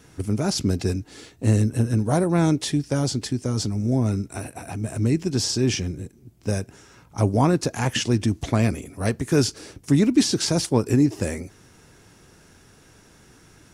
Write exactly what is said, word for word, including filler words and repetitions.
of investment. And, and, and right around two thousand, two thousand one, I, I made the decision that I wanted to actually do planning, right? Because for you to be successful at anything,